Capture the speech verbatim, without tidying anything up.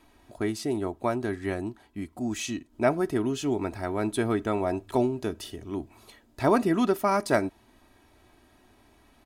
回线有关的人与故事。南回铁路是我们台湾最后一段完工的铁路。台湾铁路的发展